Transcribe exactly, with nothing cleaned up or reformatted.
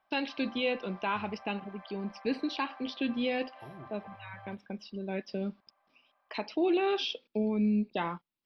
Deutschland studiert und da habe ich dann Religionswissenschaften studiert. Oh. Da sind ja ganz, ganz viele Leute katholisch und ja,